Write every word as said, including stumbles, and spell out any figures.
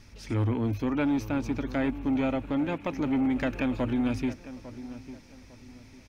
Seluruh unsur dan instansi terkait pun diharapkan dapat lebih meningkatkan koordinasi